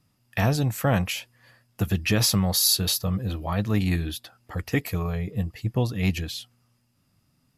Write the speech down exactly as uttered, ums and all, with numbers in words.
As in French, the vigesimal system is widely used, particularly in People's Ages.